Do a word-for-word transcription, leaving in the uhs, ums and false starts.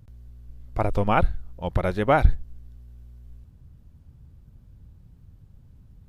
¿Para tomar o para llevar?